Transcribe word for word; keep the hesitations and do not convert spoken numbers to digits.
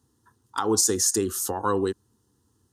I would say stay far away